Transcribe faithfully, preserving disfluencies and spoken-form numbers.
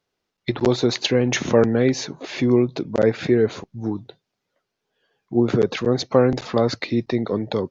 It was a strange furnace fueled by firewood, with a transparent flask heating on top.